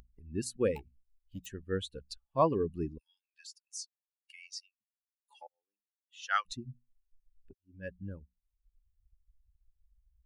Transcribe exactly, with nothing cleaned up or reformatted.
In this way, he traversed a tolerably long distance, gazing, calling, shouting, but he met no one.